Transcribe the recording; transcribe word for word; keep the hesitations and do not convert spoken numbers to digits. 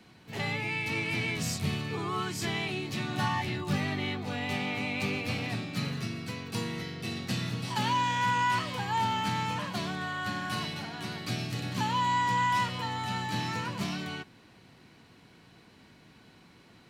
Ace, whose angel are you anyway? Oh, oh, oh, oh, oh.